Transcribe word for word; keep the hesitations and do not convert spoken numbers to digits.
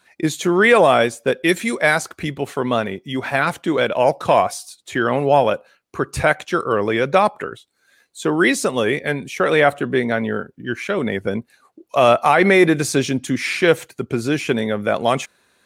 is to realize that if you ask people for money, you have to, at all costs to your own wallet, protect your early adopters. So recently, and shortly after being on your, your show, Nathan, uh, I made a decision to shift the positioning of that launch